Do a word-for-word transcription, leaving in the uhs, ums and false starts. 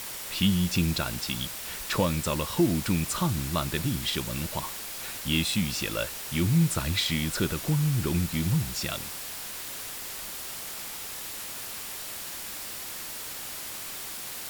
披荆斩棘，创造了厚重灿烂的历史文化，也续写了永载史册的光荣与梦想。